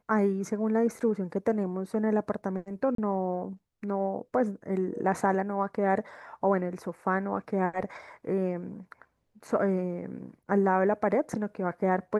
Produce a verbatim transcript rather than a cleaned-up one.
Ahí, según la distribución que tenemos en el apartamento, no, no, pues el- la sala no va a quedar, o bueno, el sofá no va a quedar em, so- em, al lado de la pared, sino que va a quedar